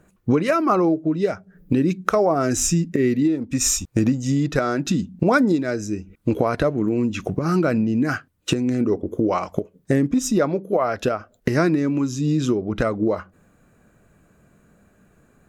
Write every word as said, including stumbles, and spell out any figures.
bwe lyamala okulya ne likka wansi eri empisi erigiyita nti mwannyinaze nkwata bulungi kubanga nnina kye ŋŋenda okukuwaako. Empisi yamukwata era n'emuziyiza obutagwa.